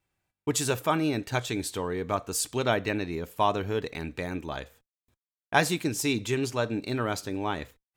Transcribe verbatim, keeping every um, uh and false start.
which is a funny and touching story about the split identity of fatherhood and band life. As you can see, Jim's led an interesting life,